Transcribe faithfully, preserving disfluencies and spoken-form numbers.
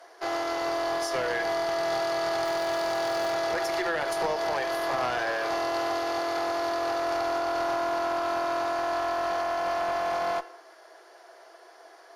So I like to keep it around twelve point five.